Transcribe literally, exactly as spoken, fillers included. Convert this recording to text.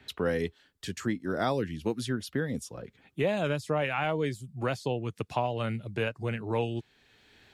spray to treat your allergies. What was your experience like? Yeah, that's right. I always wrestle with the pollen a bit when it rolls